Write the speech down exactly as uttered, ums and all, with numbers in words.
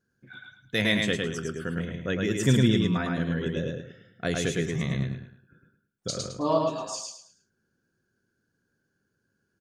The handshake was good for me. Like, it's going to be in my memory that I shook his hand. So. Well,